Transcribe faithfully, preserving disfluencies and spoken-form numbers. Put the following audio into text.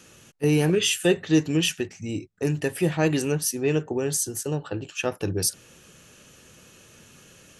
هي مش فكرة مش بتليق، انت في حاجز نفسي بينك وبين السلسلة مخليك مش عارف تلبسها.